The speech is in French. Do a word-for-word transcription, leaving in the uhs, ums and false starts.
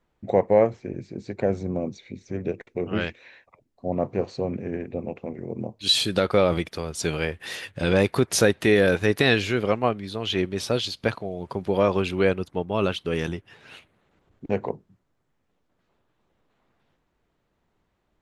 Pourquoi pas? C'est c'est- c'est quasiment difficile d'être heureux Ouais. quand on n'a personne et dans notre environnement. Je suis d'accord avec toi, c'est vrai. Euh, ben, écoute, ça a été, euh, ça a été un jeu vraiment amusant. J'ai aimé ça. J'espère qu'on qu'on pourra rejouer à un autre moment. Là, je dois y aller. D'accord.